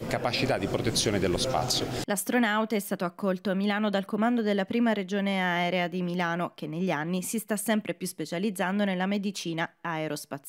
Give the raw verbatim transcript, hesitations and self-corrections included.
capacità di protezione dello spazio. L'astronauta è stato accolto a Milano dal comando della prima regione aerea di Milano, che negli anni si sta sempre più specializzando nella medicina aerospaziale.